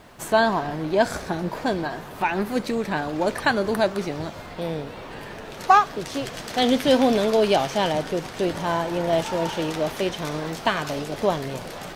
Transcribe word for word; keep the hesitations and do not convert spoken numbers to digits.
三好像是也很困难，反复纠缠，我看的都快不行了。嗯，八比七，但是最后能够咬下来，就对他应该说是一个非常大的一个锻炼。